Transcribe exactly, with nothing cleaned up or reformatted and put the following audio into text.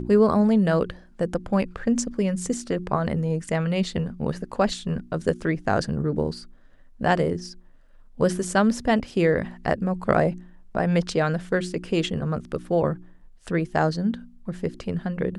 We will only note that the point principally insisted upon in the examination was the question of the three thousand rubles. That is, was the sum spent here at Mokroe by Mitya on the first occasion a month before three thousand or fifteen hundred?